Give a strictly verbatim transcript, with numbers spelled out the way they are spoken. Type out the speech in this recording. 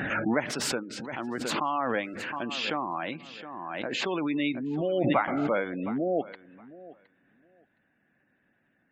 reticent and retiring and shy. Uh, surely we need more backbone, more